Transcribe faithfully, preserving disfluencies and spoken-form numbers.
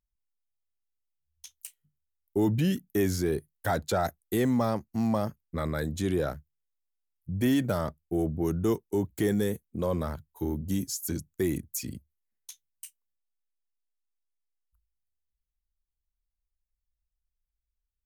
Obi eze kacha ịma mma na Naịjirịa dị na obodo Okene nọ na Kogi steeti.